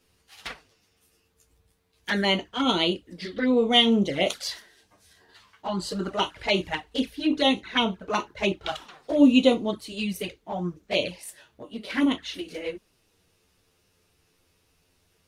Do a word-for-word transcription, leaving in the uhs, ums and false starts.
And then I drew around it on some of the black paper. If you don't have the black paper or you don't want to use it on this, what you can actually do